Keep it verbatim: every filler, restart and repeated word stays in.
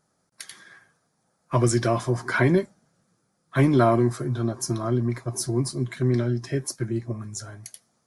Aber sie darf auch keine Einladung für internationale Migrations- und Kriminalitätsbewegungen sein.